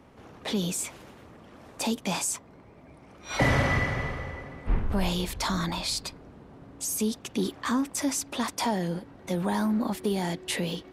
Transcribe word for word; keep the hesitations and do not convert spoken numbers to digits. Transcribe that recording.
Please, take this. Brave Tarnished. Seek the Altus Plateau, the realm of the Erd Tree.